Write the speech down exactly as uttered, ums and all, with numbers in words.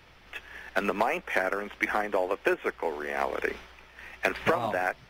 and the mind patterns behind all the physical reality. And from wow. that,